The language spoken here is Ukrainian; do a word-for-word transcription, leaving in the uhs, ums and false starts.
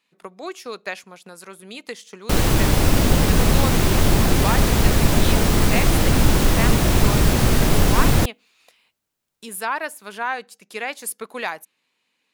Про Бучу теж можна зрозуміти, що люди вже не можуть бачити такі тексти і теми про спілкування, і зараз вважають такі речі спекуляцією.